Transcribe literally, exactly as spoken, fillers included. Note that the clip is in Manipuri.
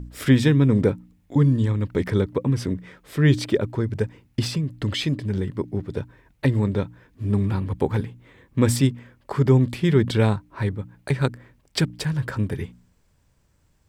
ꯐ꯭ꯔꯤꯖꯔ ꯃꯅꯨꯡꯗ ꯎꯟ ꯌꯥꯝꯅ ꯄꯩꯈꯠꯂꯛꯄ ꯑꯃꯁꯨꯡ ꯐ꯭ꯔꯤꯖꯀꯤ ꯑꯀꯣꯏꯕꯗ ꯏꯁꯤꯡ ꯇꯨꯡꯁꯤꯟꯗꯨꯅ ꯂꯩꯕ ꯎꯕꯗ ꯑꯩꯉꯣꯟꯗ ꯅꯨꯡꯅꯥꯡꯕ ꯄꯣꯛꯍꯜꯂꯤ ꯫ ꯃꯁꯤ ꯈꯨꯗꯣꯡꯊꯤꯔꯣꯏꯗ꯭ꯔꯥ ꯍꯥꯏꯕ ꯑꯩꯍꯥꯛ ꯆꯞ ꯆꯥꯅ ꯈꯪꯗꯔꯦ ꯫